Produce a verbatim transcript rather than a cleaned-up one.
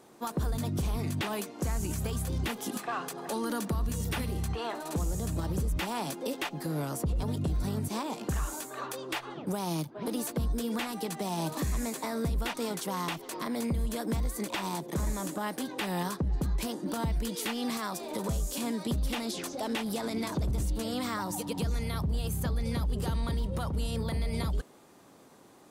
While pulling a Ken, like Jazzy, Stacy, Nikki. All of the Barbies is pretty. Damn. All of the Barbies is bad. It girls, and we ain't playing tag. Rad, but he spank me when I get bad. I'm in L A, Rodeo Drive. I'm in New York, Madison Avenue. I'm a Barbie girl. Pink Barbie dream house. The way Ken be killing shit got me yelling out like the Scream House. Yelling out, we ain't selling out. We got money, but we ain't lending out.